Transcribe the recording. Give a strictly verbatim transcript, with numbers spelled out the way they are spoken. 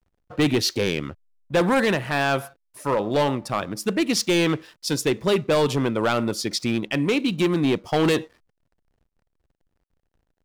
biggest game that we're going to have for a long time. It's the biggest game since they played Belgium in the round of sixteen, and maybe given the opponent